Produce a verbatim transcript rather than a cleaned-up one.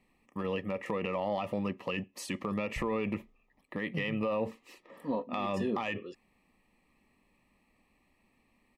really Metroid at all. I've only played Super Metroid. Great game, though. Well, me um, too. I, it was...